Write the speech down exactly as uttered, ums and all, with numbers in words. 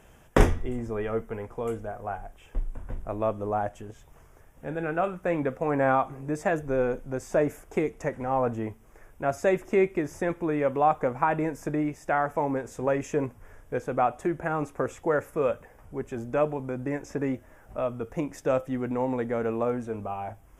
easily open and close that latch. I love the latches. And then another thing to point out, this has the, the Safe Kick technology. Now, Safe Kick is simply a block of high-density styrofoam insulation that's about two pounds per square foot, which is double the density of the pink stuff you would normally go to Lowe's and buy.